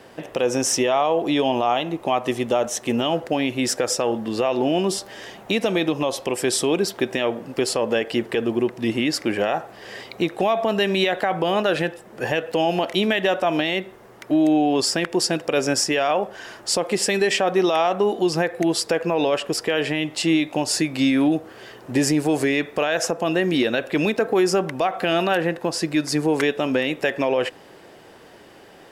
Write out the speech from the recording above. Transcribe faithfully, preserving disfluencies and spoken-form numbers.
presencial e online, com atividades que não põem em risco a saúde dos alunos e também dos nossos professores, porque tem algum pessoal da equipe que é do grupo de risco já. E com a pandemia acabando, a gente retoma imediatamente o cem por cento presencial, só que sem deixar de lado os recursos tecnológicos que a gente conseguiu desenvolver para essa pandemia, né? Porque muita coisa bacana a gente conseguiu desenvolver também tecnológica.